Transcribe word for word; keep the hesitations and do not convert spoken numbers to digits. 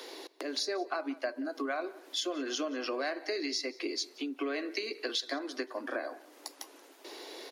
El seu hàbitat natural són les zones obertes i seques, incloent-hi els camps de conreu.